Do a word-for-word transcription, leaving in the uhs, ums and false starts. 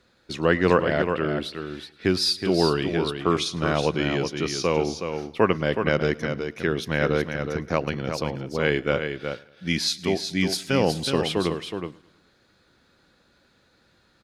his regular, regular actors, actors, his story, his, story, his personality, his personality is just is so, just so sort of magnetic, magnetic and charismatic, charismatic and compelling in its own way that, that these, sto- these, these films, films are sort of, are sort of